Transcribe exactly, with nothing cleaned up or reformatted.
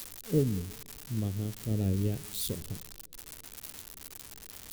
Om Mahakaraya Swaha.